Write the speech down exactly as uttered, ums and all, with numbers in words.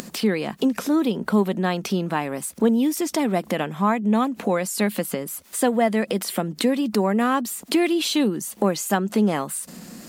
bacteria, including COVID nineteen virus, when use is directed on hard, non-porous surfaces. So whether it's from dirty doorknobs, dirty shoes, or something else,